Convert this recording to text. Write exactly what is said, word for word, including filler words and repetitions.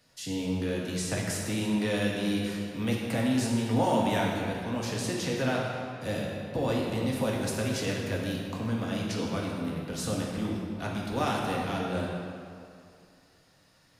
di sexting, di meccanismi nuovi anche per conoscersi eccetera, eh, poi viene fuori questa ricerca di come mai i giovani, quindi le persone più abituate al